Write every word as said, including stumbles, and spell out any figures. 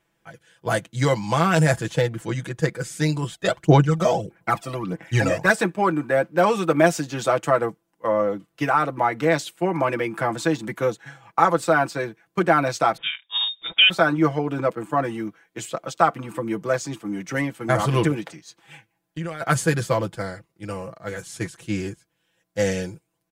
Like your mind has to change before you can take a single step toward your goal. Absolutely. You and know, that's important. That those are the messages I try to uh, get out of my guests for Money Making Conversation, because I would sign say, put down that stop sign you're holding up in front of you is stopping you from your blessings, from your dreams, from your Absolutely. Opportunities. You know, I, I say this all the time. You know, I got six kids, and